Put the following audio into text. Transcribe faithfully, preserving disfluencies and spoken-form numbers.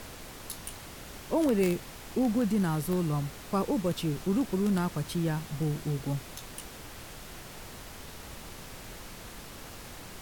O nwere ugwu dị n'azụ ụlọ m. Kwa ụbọchị urukpuru na-akwachi ya bụ ugwu.